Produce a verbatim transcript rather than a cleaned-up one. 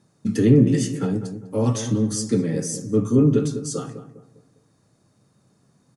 Die Dringlichkeit ordnungsgemäß begründet sein.